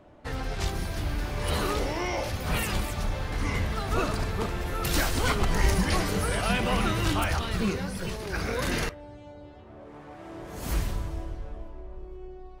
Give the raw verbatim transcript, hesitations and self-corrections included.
I'm on fire.